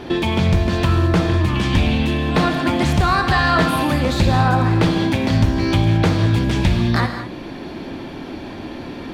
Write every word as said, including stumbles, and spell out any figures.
Может быть, ты что-то услышал.